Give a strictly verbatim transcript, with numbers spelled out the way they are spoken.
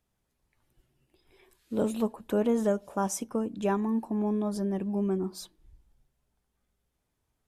Los locutores del clásico llaman como unos energúmenos.